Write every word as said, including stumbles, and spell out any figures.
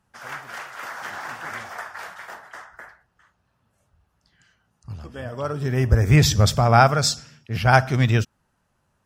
Muito bem, agora eu direi brevíssimas palavras, já que o ministro